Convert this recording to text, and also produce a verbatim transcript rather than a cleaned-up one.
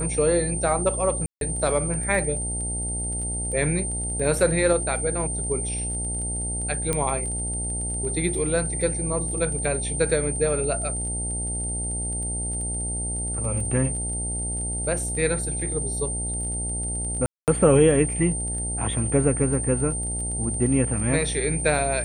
شويه ان انت عندك ارق، ان انت تعبان من حاجه، فاهمني؟ ده مثلا هي لو تعبانه وما بتاكلش اكل معين وتيجي تقول لها انت كلت النهارده تقول لك ما كلتش، انت هتبقى متضايق ولا لا؟ هبقى متضايق. بس هي نفس الفكره بالظبط. بس لو هي قالت لي عشان كذا كذا كذا والدنيا تمام، ماشي. انت